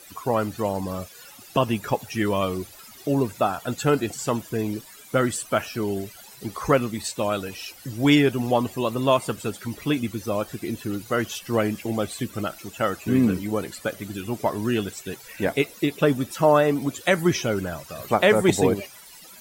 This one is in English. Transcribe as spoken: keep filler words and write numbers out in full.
crime drama, buddy cop duo, all of that, and turned it into something very special, incredibly stylish, weird and wonderful. Like the last episode's completely bizarre. Took it into a very strange, almost supernatural territory mm. that you weren't expecting because it was all quite realistic. Yeah. It, it played with time, which every show now does. Flat every single. Boy.